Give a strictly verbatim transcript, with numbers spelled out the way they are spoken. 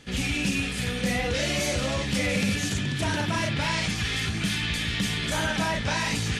Key to their little cage. Gotta fight back. Gotta fight back.